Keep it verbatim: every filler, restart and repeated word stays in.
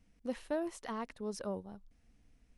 The first act was over.